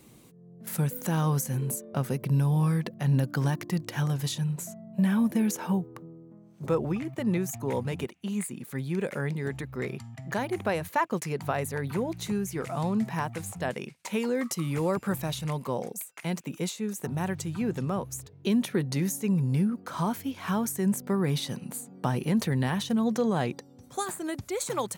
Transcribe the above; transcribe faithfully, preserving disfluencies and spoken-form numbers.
For thousands of ignored and neglected televisions, now there's hope. But we at the New School make it easy for you to earn your degree. Guided by a faculty advisor, you'll choose your own path of study, tailored to your professional goals and the issues that matter to you the most. Introducing new Coffee House Inspirations by International Delight. Plus an additional